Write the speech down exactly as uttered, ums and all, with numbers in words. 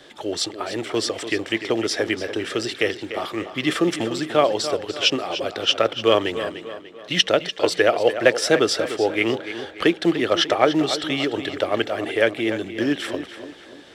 großen Einfluss auf die Entwicklung des Heavy Metal für sich geltend machen, wie die fünf Musiker aus der britischen Arbeiterstadt Birmingham. Die Stadt, aus der auch Black Sabbath hervorging, prägte mit ihrer Stahlindustrie und dem damit einhergehenden Bild von